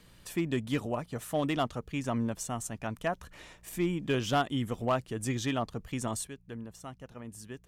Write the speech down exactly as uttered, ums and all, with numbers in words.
fille de Guy Roy, qui a fondé l'entreprise en dix-neuf cent cinquante-quatre, fille de Jean-Yves Roy, qui a dirigé l'entreprise ensuite de dix-neuf cent quatre-vingt-dix-huit